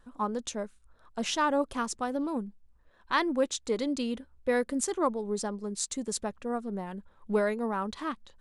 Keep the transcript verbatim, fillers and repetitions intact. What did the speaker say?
on the turf a shadow cast by the moon, and which did indeed bear considerable resemblance to the spectre of a man wearing a round hat.